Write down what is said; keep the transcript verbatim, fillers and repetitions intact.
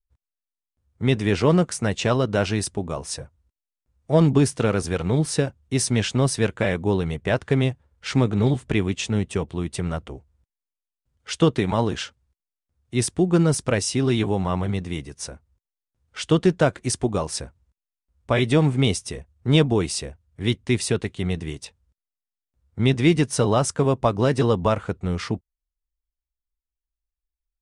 Медвежонок сначала даже испугался. Он быстро развернулся и, смешно сверкая голыми пятками, шмыгнул в привычную теплую темноту. «Что ты, малыш?» — испуганно спросила его мама-медведица. «Что ты так испугался? Пойдем вместе, не бойся, ведь ты все-таки медведь». Медведица ласково погладила бархатную шубку